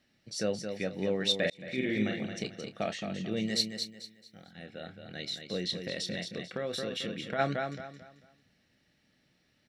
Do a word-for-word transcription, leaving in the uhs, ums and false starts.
Still, if you have a lower spec computer, you might want to take a little caution when doing this. Uh, I have a, a nice Blazing Fast MacBook Pro, so it shouldn't be a problem.